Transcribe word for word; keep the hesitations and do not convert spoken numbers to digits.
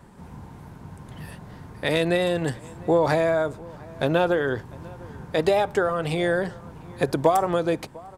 And then we'll have another adapter on here at the bottom of the